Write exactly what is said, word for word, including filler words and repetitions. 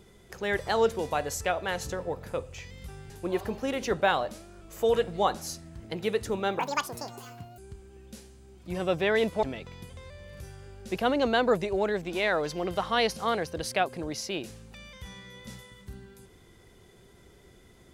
declared eligible by the Scoutmaster or coach. When you've completed your ballot, fold it once and give it to a member of the election team. You have a very important to make. Becoming a member of the Order of the Arrow is one of the highest honors that a Scout can receive.